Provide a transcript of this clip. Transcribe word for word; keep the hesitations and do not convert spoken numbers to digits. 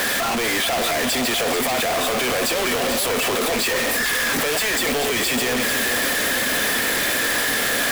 为上海经济社会发展和对外交流做出的贡献。本届进博会期间，